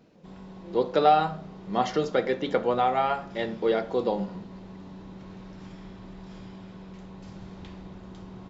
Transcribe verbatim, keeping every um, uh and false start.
Dhokla, Mushroom Spaghetti Carbonara, and Oyakodon.